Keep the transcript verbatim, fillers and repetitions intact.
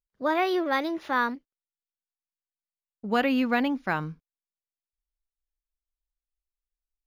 What are you running from? What are you running from?